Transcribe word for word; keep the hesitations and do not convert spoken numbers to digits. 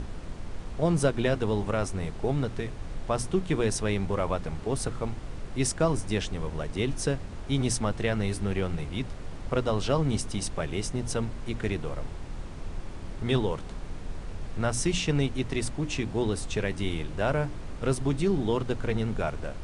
Он заглядывал в разные комнаты, постукивая своим буроватым посохом, искал здешнего владельца и, несмотря на изнуренный вид, продолжал нестись по лестницам и коридорам. «Милорд!» Насыщенный и трескучий голос чародея Эльдара разбудил лорда Кронингарда.